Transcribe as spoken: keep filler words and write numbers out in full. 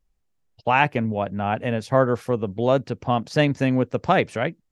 plaque and whatnot, and it's harder for the blood to pump. Same thing with the pipes, right?